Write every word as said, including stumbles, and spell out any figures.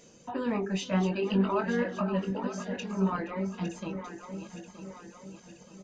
Popular in Christianity in order of the Holy Sepulchre martyrs and saints.